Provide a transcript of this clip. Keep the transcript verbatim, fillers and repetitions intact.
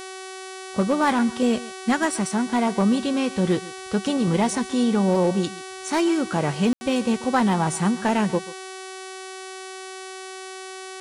コブは卵形、長ささんからごミリメートル、時に紫色を帯び、左右から扁平で小花はさんからご。